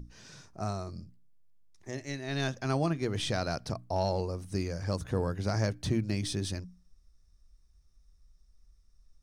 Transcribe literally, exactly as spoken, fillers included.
Um, and and and I, and I want to give a shout out to all of the uh, healthcare workers. I have two nieces and